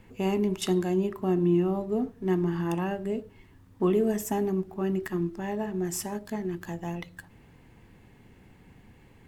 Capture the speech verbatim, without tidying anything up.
yaani mchanganyiko wa mihogo na maharage, huliwa sana mkoani Kampala, Masaka na kadhalika.